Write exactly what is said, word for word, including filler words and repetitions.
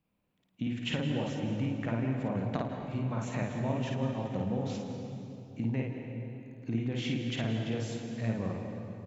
If Chen was indeed gunning for the top, he must have launched one of the most innate leadership challenges ever.